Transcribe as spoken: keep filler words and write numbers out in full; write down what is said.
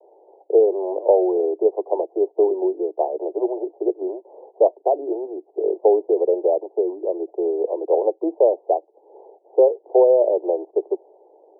Øhm, og øh, derfor kommer til at stå imod øh, Biden, og det vil hun helt sikkert vinde. Så bare lige inden vi øh, forudser, hvordan verden ser ud om et, øh, om et år. Når det så er sagt, så tror jeg, at man skal slå